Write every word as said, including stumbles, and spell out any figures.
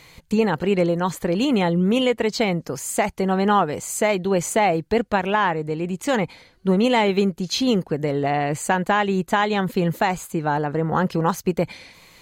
Tieni a aprire le nostre linee al milletrecento sette nove nove sei due sei per parlare dell'edizione duemilaventicinque del Sant'Ali Italian Film Festival. Avremo anche un ospite